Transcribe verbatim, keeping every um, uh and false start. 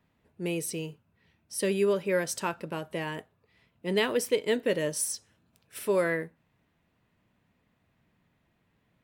Maisie. So you will hear us talk about that. And that was the impetus for